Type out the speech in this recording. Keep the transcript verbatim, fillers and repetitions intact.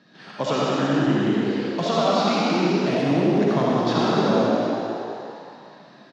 Og så, og så er der også sket det, at nogen er kommet i tanke om,